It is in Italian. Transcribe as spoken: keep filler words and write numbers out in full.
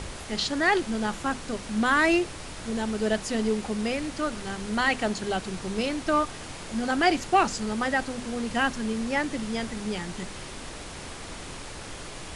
E Chanel non ha fatto mai una moderazione di un commento, non ha mai cancellato un commento, non ha mai risposto, non ha mai dato un comunicato, né niente, di niente, di niente.